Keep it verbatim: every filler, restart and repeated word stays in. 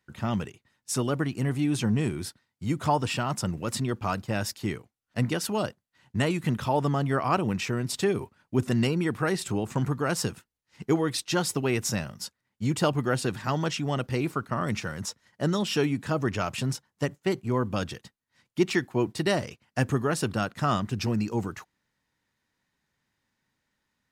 or comedy, celebrity interviews, or news, you call the shots on what's in your podcast queue. And guess what? Now you can call them on your auto insurance too, with the Name Your Price tool from Progressive. It works just the way it sounds. You tell Progressive how much you want to pay for car insurance, and they'll show you coverage options that fit your budget. Get your quote today at progressive dot com to join the over